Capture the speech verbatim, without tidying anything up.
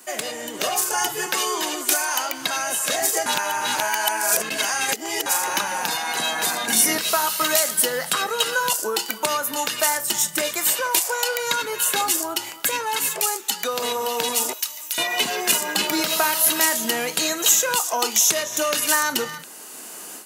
Zip operator, I don't know. Work the boys move fast, you should take it slow. When we on it, someone tell us when to go. Beatbox imaginary in the show, all your shirt toes lined up.